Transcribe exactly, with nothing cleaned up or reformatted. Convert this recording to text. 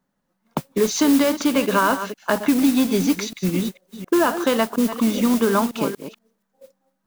Le Sunday Telegraph a publié des excuses peu après la conclusion de l'enquête.